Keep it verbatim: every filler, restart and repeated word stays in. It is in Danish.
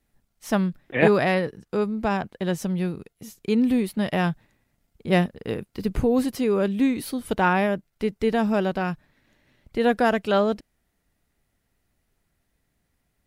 som ja. jo er åbenbart, eller som jo indlysende er ja, øh, det, det positive og lyset for dig, og det det, der holder dig, det der gør dig glad.